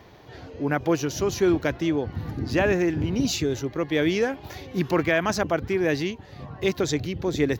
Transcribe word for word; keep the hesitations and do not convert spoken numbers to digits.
un apoyo socioeducativo ya desde el inicio de su propia vida y porque además a partir de allí estos equipos y el